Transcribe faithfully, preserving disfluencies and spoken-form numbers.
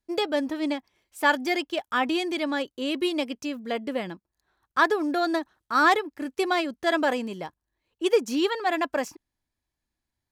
എൻറെ ബന്ധുവിന് സർജറിക്ക് അടിയന്തിരമായി എ.ബി. നെഗറ്റീവ് ബ്ലഡ് വേണം. അത് ഉണ്ടോന്ന് ആരും കൃത്യമായി ഉത്തരം പറയുന്നില്ല. ഇത് ജീവന്മരണ പ്രശ്